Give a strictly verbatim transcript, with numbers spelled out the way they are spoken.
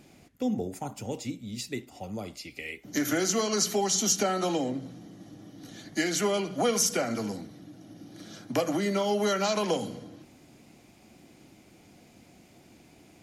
都無法阻止以色列捍衛自己。If Israel is forced to stand alone, Israel will stand alone. But we know we are not alone.